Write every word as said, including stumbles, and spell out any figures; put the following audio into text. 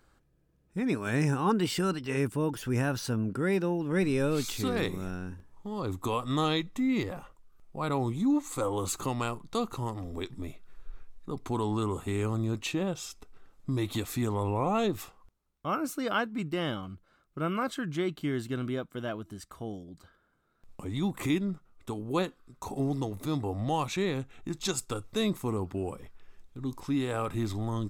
Anyway, on the show today, folks, we have some great old radio to... Say, uh, I've got an idea. Why don't you fellas come out duck hunting with me? It'll put a little hair on your chest, make you feel alive. Honestly, I'd be down, but I'm not sure Jake here is going to be up for that with this cold. Are you kidding? The wet, cold November marsh air is just the thing for the boy. It'll clear out his lung